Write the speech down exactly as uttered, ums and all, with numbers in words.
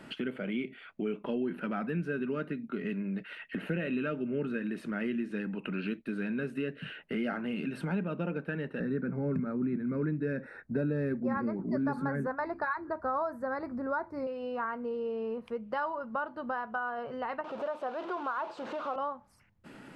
يشتري فريق ويقوي. فبعدين زي دلوقتي الج- ان الفرق اللي لها جمهور زي الاسماعيلي زي بتروجيت زي الناس ديت، يعني الاسماعيلي بقى درجه تانية تقريبا، هو المقاولين المقاولين ده ده له يعني جمهور انت، طب ما والاسماعيلي. الزمالك عندك اهو، الزمالك دلوقتي يعني في الدوري برضو بقى, بقى اللعيبه كتيره سابته وما عادش فيه خلاص.